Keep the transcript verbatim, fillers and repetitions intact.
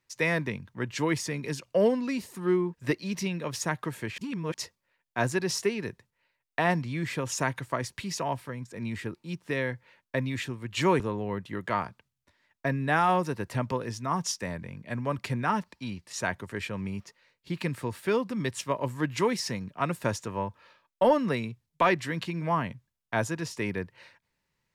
understanding rejoicing is only through the eating of sacrificial meat, as it is stated, and you shall sacrifice peace offerings, and you shall eat there, and you shall rejoice the Lord your God. And now that the temple is not standing, and one cannot eat sacrificial meat, he can fulfill the mitzvah of rejoicing on a festival only by drinking wine, as it is stated,